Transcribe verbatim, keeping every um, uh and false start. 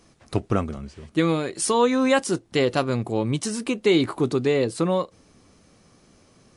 トップランクなんですよ。でもそういうやつって多分こう見続けていくことでその